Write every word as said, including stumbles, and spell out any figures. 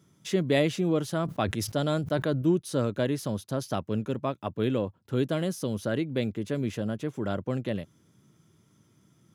शे ब्यायशीं वर्सा पाकिस्तानान ताका दूद सहकारी संस्था स्थापन करपाक आपयलो थंय ताणें संवसारीक बँकेच्या मिशनाचें फुडारपण केलें.